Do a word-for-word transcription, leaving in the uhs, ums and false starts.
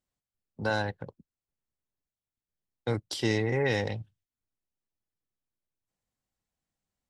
ได้ครับโอเค